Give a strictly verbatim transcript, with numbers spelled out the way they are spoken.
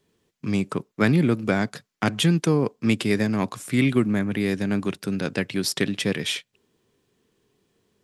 మీకు when you look back 'అర్జున్‌తో' మీకేదైనా ఒక ఫీల్ గుడ్ మెమరీ ఏదైనా గుర్తుందా దట్ యూ స్టిల్ చెరిష్?